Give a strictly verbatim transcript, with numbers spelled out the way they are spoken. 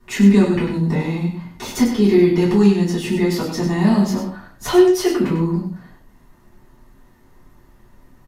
중벽으로는데 기찻길을 내보이면서 준비할 수 없잖아요. 그래서 설측으로